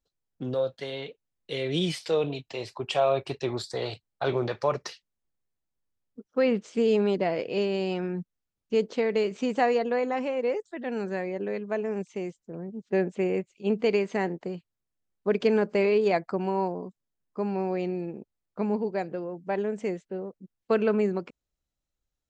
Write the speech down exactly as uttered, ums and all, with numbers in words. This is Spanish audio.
No te he visto ni te he escuchado de que te guste algún deporte. Pues sí, mira, em, qué chévere. Sí sabía lo del ajedrez, pero no sabía lo del baloncesto. Entonces, interesante, porque no te veía como, como en, como jugando baloncesto, por lo mismo